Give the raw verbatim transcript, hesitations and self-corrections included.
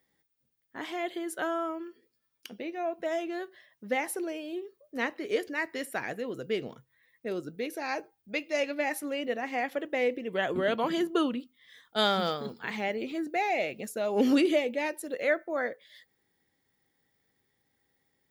I had his um a big old thing of Vaseline. Not the it's not this size. It was a big one. It was a big size, big thing of Vaseline that I had for the baby to rub on his booty. Um, I had it in his bag, and so when we had got to the airport,